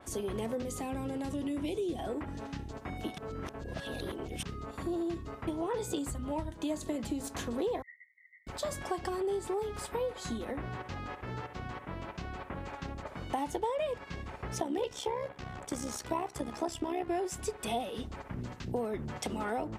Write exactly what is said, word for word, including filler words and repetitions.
so you never miss out on another new video. If you want to see some more of D S Fan two's career, just click on these links right here. That's about it. So make sure to subscribe to the Plush Mario Bros today, or tomorrow,